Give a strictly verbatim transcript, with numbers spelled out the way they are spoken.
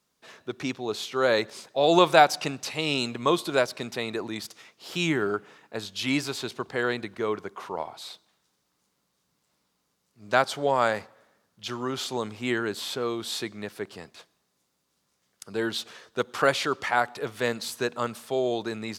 the people astray. All of that's contained, most of that's contained at least here as Jesus is preparing to go to the cross. That's why Jerusalem here is so significant. There's the pressure-packed events that unfold in these